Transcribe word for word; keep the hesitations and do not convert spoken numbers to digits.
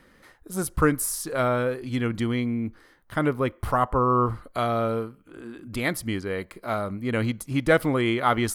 This is Prince, uh, you know, doing kind of like proper uh, dance music. Um, you know, he he definitely, obviously,